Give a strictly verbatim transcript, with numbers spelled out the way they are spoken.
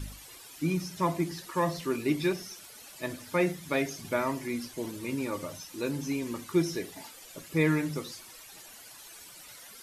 These topics cross religious and faith-based boundaries for many of us. Lindsay McCusick, a parent of